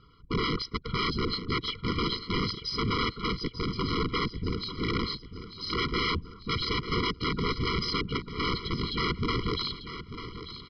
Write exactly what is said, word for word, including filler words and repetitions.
Perhaps the causes which produce these similar consequences are both mysterious, so they are so connected with the subject matter to deserve notice.